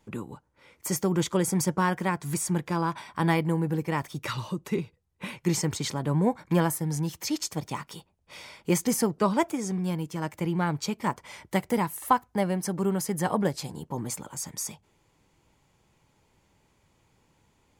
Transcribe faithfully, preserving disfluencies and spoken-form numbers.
vodou. Cestou do školy jsem se párkrát vysmrkala a najednou mi byly krátký kalhoty. Když jsem přišla domů, měla jsem z nich tři čtvrťáky. Jestli jsou tohle ty změny těla, který mám čekat, tak teda fakt nevím, co budu nosit za oblečení, pomyslela jsem si.